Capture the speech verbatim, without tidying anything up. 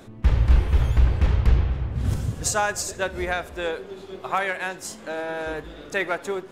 Besides that, we have the higher end uh, Tegra two